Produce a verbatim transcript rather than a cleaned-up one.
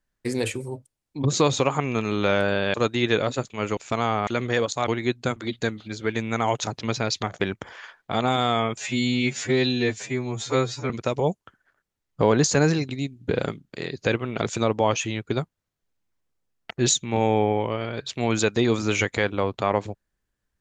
عايزني اشوفه. بص، هو الصراحة إن الفترة دي للأسف مشغول، فأنا الأفلام هيبقى صعب لي جدا جدا بالنسبة لي إن أنا أقعد ساعتين مثلا أسمع فيلم. أنا في فيلم في مسلسل متابعه، هو لسه نازل جديد ب- تقريبا ألفين وأربعة وعشرين كده. اسمه اسمه ذا داي اوف ذا جاكال، لو تعرفه.